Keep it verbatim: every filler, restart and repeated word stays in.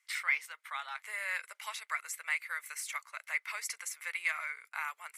trace the product. The the Potter brothers, the maker of this chocolate, they posted this video uh, once